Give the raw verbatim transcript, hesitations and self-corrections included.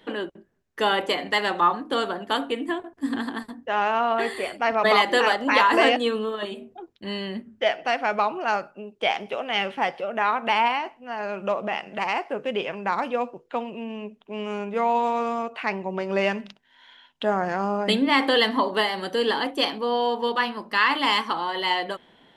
được cờ chạm tay vào bóng tôi vẫn có kiến thức. Trời ơi, chạm tay vào Vậy là bóng tôi là vẫn phạt giỏi hơn liền. nhiều người. Ừ. Chạm tay vào bóng là chạm chỗ nào phạt chỗ đó, đá là đội bạn đá từ cái điểm đó vô công vô thành của mình liền. Trời ơi. Tính ra tôi làm hậu vệ mà tôi lỡ chạm vô vô banh một cái là họ là đội